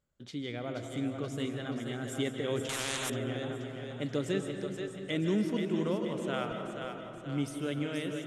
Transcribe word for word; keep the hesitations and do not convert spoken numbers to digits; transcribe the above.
Y llegaba a las cinco, seis de la mañana, siete, ocho de la mañana. Entonces, entonces, en un futuro, o sea, mi sueño es